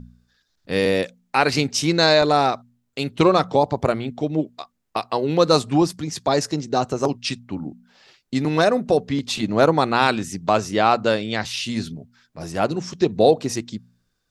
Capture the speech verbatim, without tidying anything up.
É, a Argentina, ela entrou na Copa, para mim, como a, a uma das duas principais candidatas ao título. E não era um palpite, não era uma análise baseada em achismo, baseada no futebol que essa equipe